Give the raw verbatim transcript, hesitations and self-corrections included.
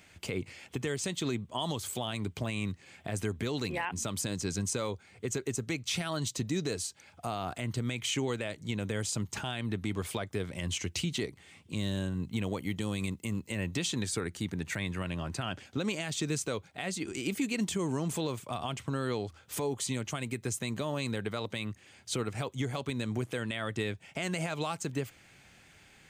Kate, that they're essentially almost flying the plane as they're building yep. it in some senses. And so it's a it's a big challenge to do this uh, and to make sure that, you know, there's some time to be reflective and strategic in, you know, what you're doing in, in, in addition to sort of keeping the trains running on time. Let me ask you this, though. As you, if you get into a room full of uh, entrepreneurial folks, you know, trying to get this thing going, they're developing sort of help, you're helping them with their narrative, and they have lots of different